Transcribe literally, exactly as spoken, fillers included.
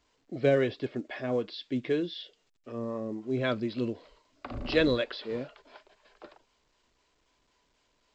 various different powered speakers. Um, we have these little Genelecs here.